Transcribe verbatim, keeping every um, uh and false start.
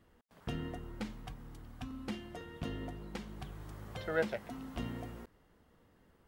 Terrific.